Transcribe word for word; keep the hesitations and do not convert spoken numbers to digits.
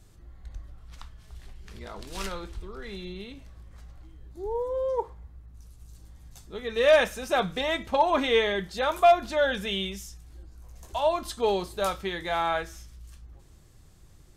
We got one oh three. Woo! Look at this. This is a big pull here. Jumbo jerseys. Old school stuff here, guys.